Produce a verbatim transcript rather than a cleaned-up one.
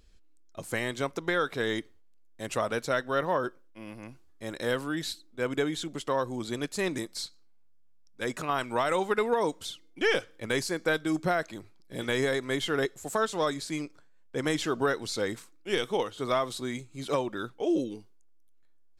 a fan jumped the barricade and tried to attack Bret Hart, mm-hmm. and every W W E superstar who was in attendance, they climbed right over the ropes. Yeah, and they sent that dude packing, and they made sure they. For first of all, you see, they made sure Bret was safe. Yeah, of course, because obviously he's older. Oh.